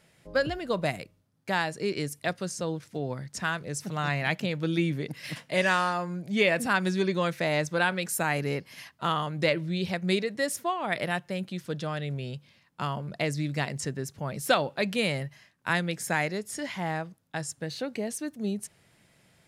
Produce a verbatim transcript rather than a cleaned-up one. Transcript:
But let me go back. Guys, it is episode four. Time is flying. I can't believe it. And um, yeah, time is really going fast, but I'm excited um, that we have made it this far. And I thank you for joining me um, as we've gotten to this point. So again, I'm excited to have a special guest with me.